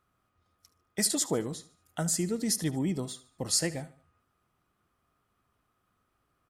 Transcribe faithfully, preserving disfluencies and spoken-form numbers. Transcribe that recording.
Estos juegos han sido distribuidos por Sega.